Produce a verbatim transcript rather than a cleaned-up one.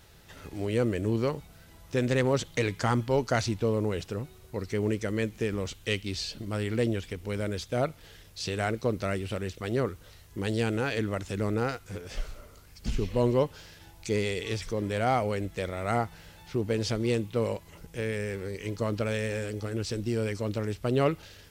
muy a menudo tendremos el campo casi todo nuestro, porque únicamente los X madrileños que puedan estar serán contrarios al español. Mañana el Barcelona, eh, supongo que esconderá o enterrará su pensamiento eh, en, contra de, en el sentido de contra el español,